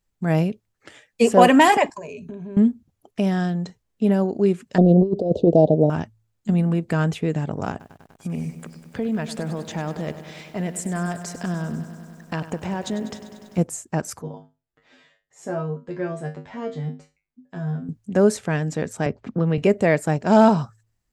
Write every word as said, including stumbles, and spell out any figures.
right? It so, automatically. Mm-hmm. And, you know, we've, I mean, we go through that a lot. I mean, we've gone through that a lot. I mean, pretty much their whole childhood. And it's not um, at the pageant, it's at school. So the girls at the pageant, um, those friends are, it's like, when we get there, it's like, oh,